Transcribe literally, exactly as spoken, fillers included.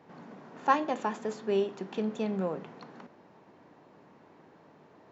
Find The fastest Way to Kim Tian Road